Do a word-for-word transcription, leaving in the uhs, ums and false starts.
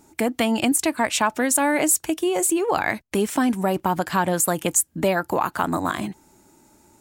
Good thing Instacart shoppers are as picky as you are. They find ripe avocados like it's their guac on the line.